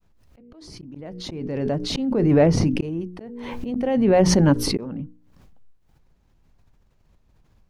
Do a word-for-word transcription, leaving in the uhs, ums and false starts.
È possibile accedere da cinque diversi gate in tre diverse nazioni.